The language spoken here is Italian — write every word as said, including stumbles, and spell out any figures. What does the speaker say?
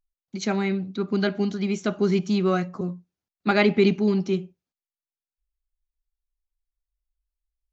Diciamo in tu dal punto di vista positivo, ecco. Magari per i punti.